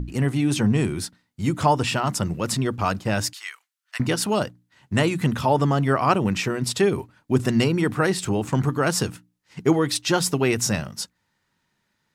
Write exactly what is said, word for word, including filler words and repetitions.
Interviews or news, you call the shots on what's in your podcast queue. And guess what? Now you can call them on your auto insurance too, with the Name Your Price tool from Progressive. It works just the way it sounds.